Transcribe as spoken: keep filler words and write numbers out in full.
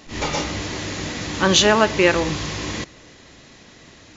анжела перл.